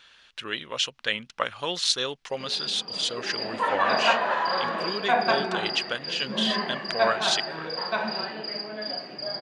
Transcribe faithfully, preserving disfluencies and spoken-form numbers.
Victory was obtained by wholesale promises of social reforms, including old age pensions and poor sick rule.